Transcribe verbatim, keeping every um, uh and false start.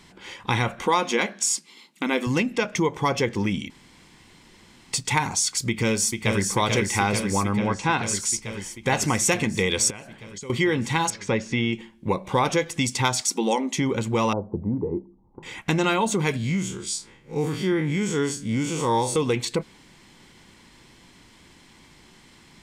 I have projects, and I've linked up to a project lead. To tasks, because, because every project because, has because, one or because, more tasks. Because, because, because, That's my second data set. So here in tasks, I see what project these tasks belong to, as well as the due date. And then I also have users. Over here in users, users are also linked to